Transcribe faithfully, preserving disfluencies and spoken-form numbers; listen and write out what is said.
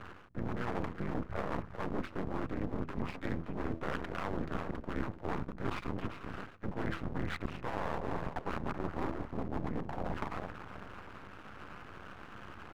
In reality, uh, I wish they weren't able to escape the little back alley down the greater part of the distance, and Grayson reached the star or clambered over with Lillian Carter.